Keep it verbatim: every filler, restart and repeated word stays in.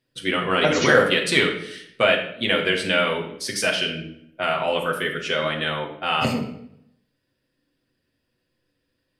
we don't really That's aware true. of yet too. But, you know, there's no Succession, uh, all of our favorite show, I know. Um,